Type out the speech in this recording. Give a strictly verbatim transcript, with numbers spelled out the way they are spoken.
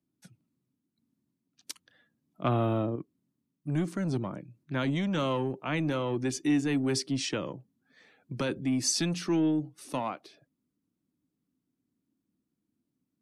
uh, new friends of mine. Now, you know, I know this is a whiskey show, but the central thought